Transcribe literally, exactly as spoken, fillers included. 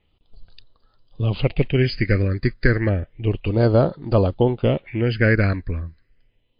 L'oferta turística de l'antic terme d'Hortoneda de la Conca no és gaire ampla.